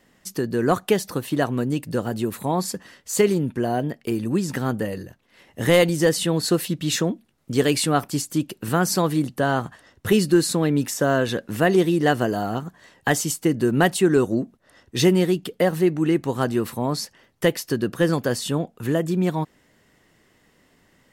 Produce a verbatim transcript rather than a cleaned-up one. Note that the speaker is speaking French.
de l'Orchestre Philharmonique de Radio France, Céline Plane et Louise Grindel. Réalisation Sophie Pichon, direction artistique Vincent Villetard, prise de son et mixage Valérie Lavalard, assistée de Mathieu Leroux, générique Hervé Boulet pour Radio France, texte de présentation Vladimir An...